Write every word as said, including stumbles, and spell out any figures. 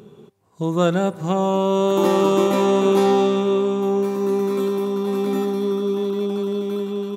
huvanabha.